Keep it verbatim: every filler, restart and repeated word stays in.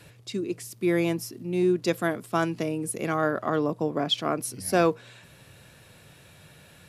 to experience new, different, fun things in our, our local restaurants. Yeah. So